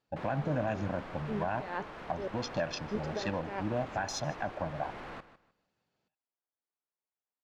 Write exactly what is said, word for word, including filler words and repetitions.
La planta de base rectangular, als dos terços de la seva altura, passa a quadrada.